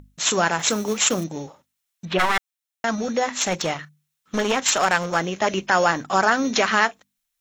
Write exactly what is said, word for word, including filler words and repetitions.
Suara sungguh-sungguh. Jawabnya mudah saja. Melihat seorang wanita ditawan orang jahat,